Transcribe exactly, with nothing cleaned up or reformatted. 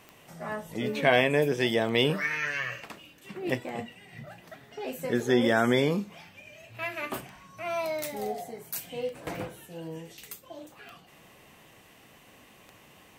Frosty. Are you trying it? Is it yummy? There you go. Hey, so is it yummy? This is cake icing.